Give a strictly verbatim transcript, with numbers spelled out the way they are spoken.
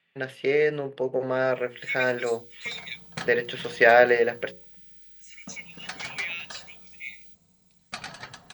naciendo, un poco más reflejada en los derechos sociales de las personas.